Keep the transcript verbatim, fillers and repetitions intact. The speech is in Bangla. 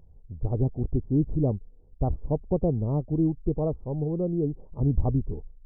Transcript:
যা যা করতে চেয়েছিলাম তার সবকটা না করে উঠতে পারার সম্ভাবনা নিয়েই আমি ভাবিত।